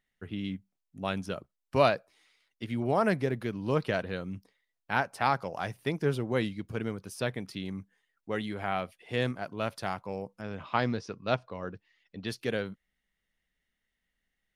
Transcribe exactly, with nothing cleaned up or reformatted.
where he lines up. But if you want to get a good look at him at tackle, I think there's a way you could put him in with the second team where you have him at left tackle and then Hymas at left guard and just get a